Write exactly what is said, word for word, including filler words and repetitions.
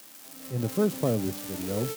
In the first part of this video,